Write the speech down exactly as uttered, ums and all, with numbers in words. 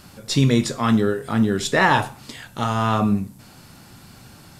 teammates on your on your staff, um,